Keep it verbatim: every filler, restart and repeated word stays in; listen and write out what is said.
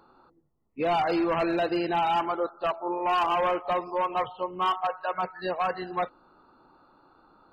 يا أيها الذين آمنوا اتقوا الله ولتنظر نفس ما قدمت لغد